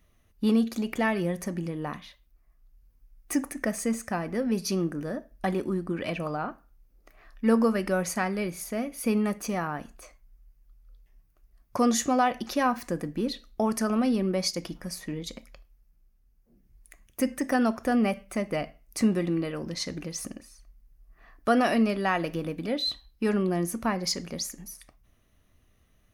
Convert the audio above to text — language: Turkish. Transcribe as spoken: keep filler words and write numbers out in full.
Yenilikler yaratabilirler. Tık Tık'a ses kaydı ve jingle'ı Ali Uygur Erol'a, logo ve görseller ise Selin Ati'ye ait. Konuşmalar iki haftada bir, ortalama yirmi beş dakika sürecek. tık tıka nokta net'te de tüm bölümlere ulaşabilirsiniz. Bana önerilerle gelebilir, yorumlarınızı paylaşabilirsiniz.